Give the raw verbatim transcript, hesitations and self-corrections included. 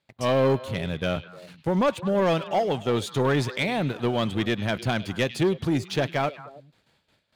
Oh, Canada. For much more on all of those stories and the ones we didn't have time to get to, please check out